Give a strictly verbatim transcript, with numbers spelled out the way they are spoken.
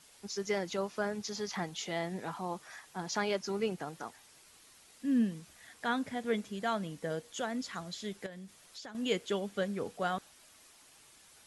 之间的纠纷、知识产权，然后呃商业租赁等等。嗯，刚刚 Catherine 提到你的专长是跟商业纠纷有关，